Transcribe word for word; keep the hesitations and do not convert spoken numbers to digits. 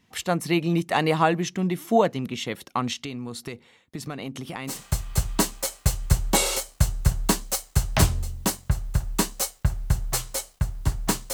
Abstandsregel nicht eine halbe Stunde vor dem Geschäft anstehen musste, bis man endlich ein...